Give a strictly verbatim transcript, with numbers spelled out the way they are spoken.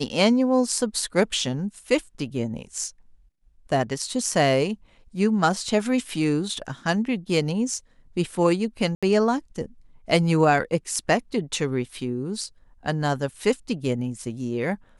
The annual subscription fifty guineas. That is to say, you must have refused a hundred guineas before you can be elected, and you are expected to refuse another fifty guineas a year